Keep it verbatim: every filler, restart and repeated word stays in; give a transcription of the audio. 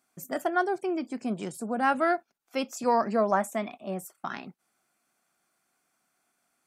So that's another thing that you can do. So whatever fits your, your lesson is fine.